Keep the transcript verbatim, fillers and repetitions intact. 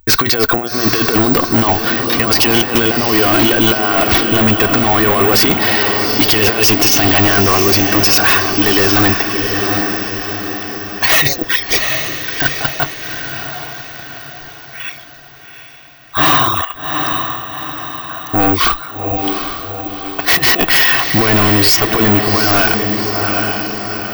¿Escuchas como la mente de todo el mundo? No. Digamos, quieres leerle la, novia, la, la, la mente a tu novio o algo así y quieres saber si te está engañando o algo así, entonces ah, le lees la mente. Uf. Bueno, está polémico. Bueno,